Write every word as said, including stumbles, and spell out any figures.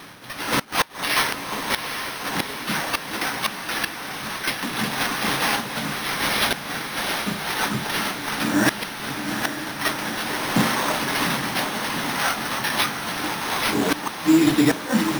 These together.